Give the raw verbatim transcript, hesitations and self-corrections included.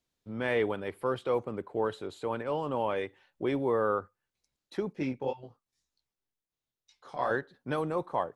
May when they first opened the courses. So in Illinois, we were two people, cart, no, no cart.